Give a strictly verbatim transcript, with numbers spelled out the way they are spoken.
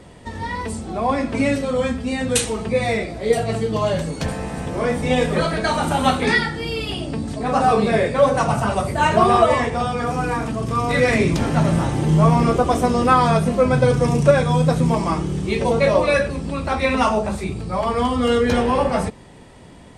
No entiendo, no entiendo el por qué ella está haciendo eso. No entiendo. ¿Qué es lo que está pasando aquí? Papi. ¿Qué pasó usted? ¿Qué es lo que está pasando aquí? Todo bien, todo bien, todo bien. ¿Qué está pasando? No, no está pasando nada. Simplemente le pregunté dónde está su mamá. ¿Y por qué tú le, tú, tú le estás viendo la boca así? No, no, no le abrí la boca así.